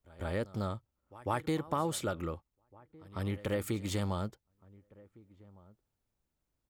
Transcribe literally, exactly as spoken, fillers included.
येतना वाटेर पावस लागलो आनी ट्रॅफिक जॅमांत